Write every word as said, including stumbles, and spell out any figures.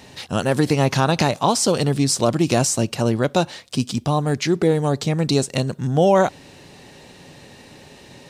And on Everything Iconic, I also interview celebrity guests like Kelly Ripa, Keke Palmer, Drew Barrymore, Cameron Diaz, and more.